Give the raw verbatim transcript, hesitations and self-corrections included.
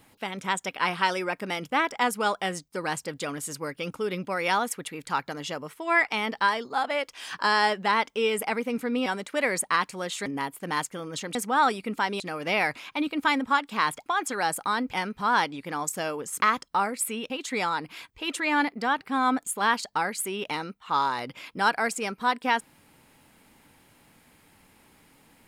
Fantastic. I highly recommend that, as well as the rest of Jonas's work, including Borealis, which we've talked on the show before, and I love it. Uh, that is everything from me on the Twitters, at LaShrimp. That's the masculine LaShrimp as well. You can find me over there, and you can find the podcast. Sponsor us on M Pod. You can also at R C Patreon, patreon.com slash RCM Pod. Not R C M Podcast.